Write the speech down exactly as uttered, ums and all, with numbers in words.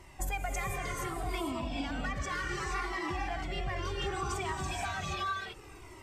से पचास सदस्य होते हैं। नंबर चार, महात्मा गांधी पृथ्वी पर मुख्य रूप से अफ्रीका